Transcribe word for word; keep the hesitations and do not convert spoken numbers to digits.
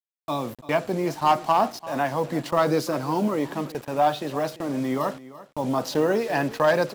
of Japanese hot pots, and I hope you try this at home or you come to Tadashi's restaurant in New York called Matsuri and try it at the